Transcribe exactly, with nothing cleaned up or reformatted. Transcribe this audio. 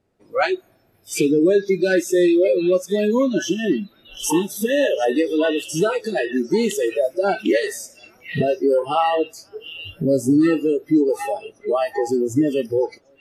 Right? So the wealthy guy say, well, what's going on, Hashem? It's not fair. I gave a lot of tzedakah, I did this, I did that. Yes, but your heart was never purified. Why? Because it was never broken.